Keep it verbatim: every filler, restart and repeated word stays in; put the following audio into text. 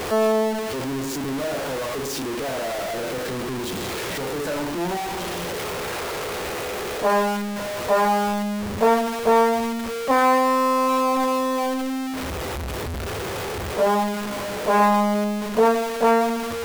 Pour le cinéma, on va fait le gars à la quatrième position. On fait ça en tour.